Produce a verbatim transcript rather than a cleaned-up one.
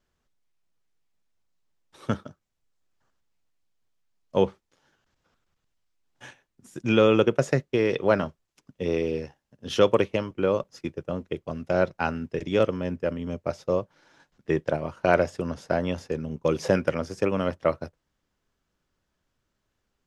Uf, lo, lo que pasa es que, bueno, eh, yo, por ejemplo, si te tengo que contar, anteriormente a mí me pasó de trabajar hace unos años en un call center. No sé si alguna vez trabajaste.